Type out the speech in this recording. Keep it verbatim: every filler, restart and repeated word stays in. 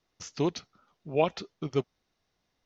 understood what the